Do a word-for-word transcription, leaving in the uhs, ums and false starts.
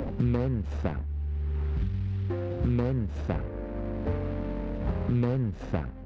mensa, mensa, mensa.